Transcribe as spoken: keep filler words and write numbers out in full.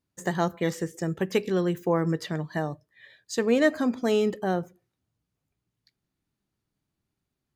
the healthcare system, particularly for maternal health. Serena complained of